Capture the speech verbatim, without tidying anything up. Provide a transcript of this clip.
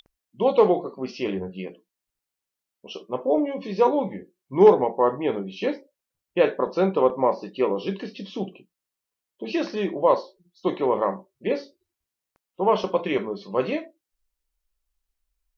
до того, как вы сели на диету. Потому что, напомню физиологию. Норма по обмену веществ пять процентов от массы тела жидкости в сутки. То есть, если у вас сто килограмм вес, то ваша потребность в воде